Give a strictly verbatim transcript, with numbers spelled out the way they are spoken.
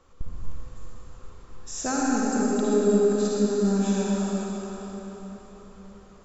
самый крутой выпуск на ножах